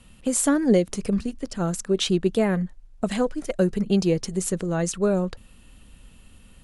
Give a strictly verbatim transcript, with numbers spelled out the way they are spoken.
His son lived to complete the task which he began, of helping to open India to the civilized world.